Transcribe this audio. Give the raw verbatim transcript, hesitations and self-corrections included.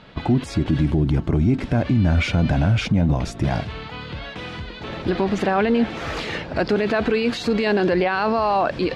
Kuc je tudi vodja projekta in naša današnja gostja. Lepo pozdravljeni. Torej, ta projekt Študija na daljavo